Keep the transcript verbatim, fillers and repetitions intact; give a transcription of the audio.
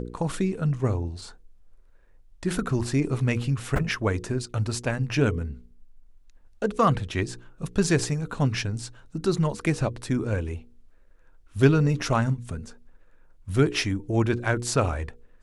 Coffee and rolls. Difficulty of making French waiters understand German. Advantages of possessing a conscience that does not get up too early. Villainy triumphant. Virtue ordered outside.